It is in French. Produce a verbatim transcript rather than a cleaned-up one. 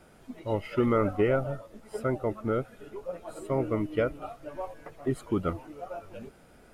un chemin d'Aire, cinquante-neuf, cent vingt-quatre, Escaudin